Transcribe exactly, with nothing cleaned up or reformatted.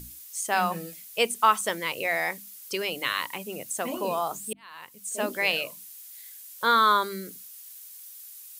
So mm-hmm. it's awesome that you're doing that. I think it's so Thanks. cool. Yeah, it's so Thank great. You. Um,